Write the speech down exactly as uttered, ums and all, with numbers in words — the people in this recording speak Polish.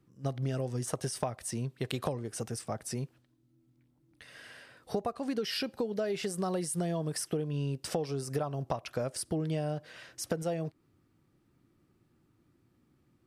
nadmiarowej satysfakcji, jakiejkolwiek satysfakcji. Chłopakowi dość szybko udaje się znaleźć znajomych, z którymi tworzy zgraną paczkę. Wspólnie spędzają